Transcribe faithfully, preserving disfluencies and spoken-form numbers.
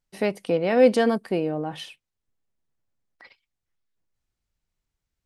Fet geliyor ve cana kıyıyorlar.